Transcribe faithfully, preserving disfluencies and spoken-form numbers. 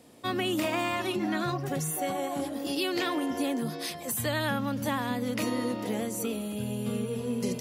Homem erra e não percebe, e eu não entendo essa vontade de prazer.